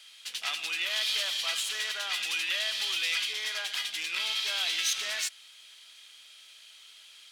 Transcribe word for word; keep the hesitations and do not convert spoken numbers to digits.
A mulher que é parceira, mulher molequeira, que nunca esquece.